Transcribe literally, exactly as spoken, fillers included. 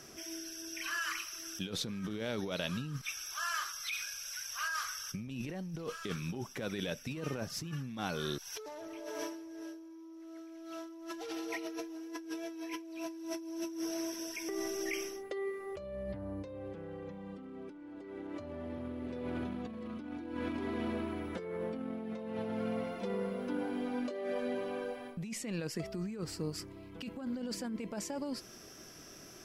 Los Mbua guaraní migrando en busca de la tierra sin mal. Dicen los estudiosos que cuando los antepasados